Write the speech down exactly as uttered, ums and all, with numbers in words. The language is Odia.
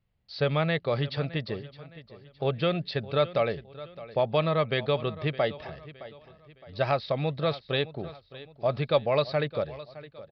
ସେମାନେ କହିଛନ୍ତି ଯେ ଓଜୋନ୍ ଛିଦ୍ର ତଳେ ପବନର ବେଗ ବୃଦ୍ଧି ପାଇଥାଏ, ଯାହା ସମୁଦ୍ର ସ୍ପ୍ରେକୁ ଅଧିକ ବଳଶାଳୀ କରେ।